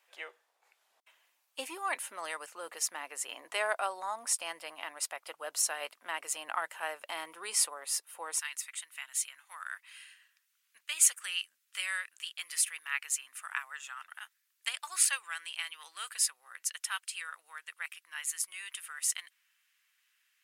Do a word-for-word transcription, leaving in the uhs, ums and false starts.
you. If you aren't familiar with Locus Magazine, they're a long-standing and respected website, magazine archive, and resource for science fiction, fantasy, and horror. Basically, they're the industry magazine for our genre. They also run the annual Locus Awards, a top-tier award that recognizes new, diverse, and